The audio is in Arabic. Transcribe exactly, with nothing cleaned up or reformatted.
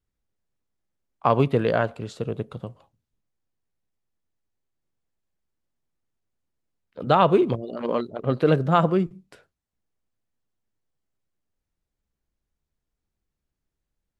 عبيط اللي قاعد كريستيانو دكة طبعا. ده عبيط، ما هو انا قل- أنا قلت لك ده عبيط.